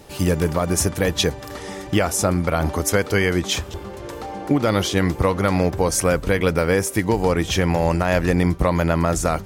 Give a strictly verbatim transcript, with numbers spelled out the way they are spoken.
hiljade dvadeset treće. Ja sam Branko Cvetojević. U današnjem programu posle pregleda vesti govorit ćemo o najavljenim promenama Zakona